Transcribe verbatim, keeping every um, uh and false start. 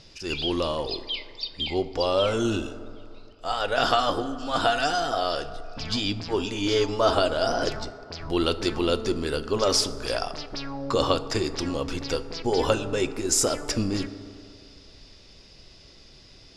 से बुलाओ। गोपाल। आ रहा हूँ महाराज। जी बोलिए महाराज। बुलाते बुलाते मेरा गला सूख गया। कहा थे तुम अभी तक वो हलवाई के साथ में